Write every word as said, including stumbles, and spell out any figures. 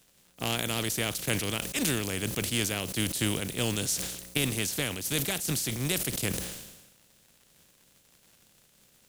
Uh, and obviously Alex Pietrangelo not injury related, but he is out due to an illness in his family. So they've got some significant